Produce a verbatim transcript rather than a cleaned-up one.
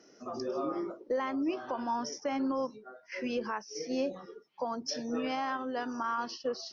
La nuit commençait, nos cuirassiers continuèrent leur marche sur